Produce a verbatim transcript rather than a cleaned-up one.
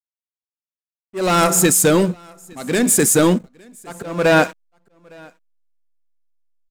pela sessão, uma grande sessão da Câmara